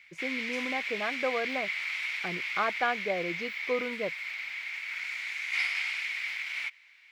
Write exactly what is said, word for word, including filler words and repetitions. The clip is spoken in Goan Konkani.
सर्विसींग निमण्या खिणाक दवरलें आनी आतां गॅरेजींत करून घेत.